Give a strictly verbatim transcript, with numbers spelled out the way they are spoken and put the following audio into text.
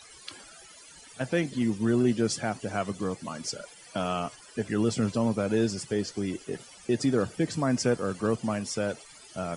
I think you really just have to have a growth mindset. Uh, if your listeners don't know what that is, it's basically it, it's either a fixed mindset or a growth mindset. Uh,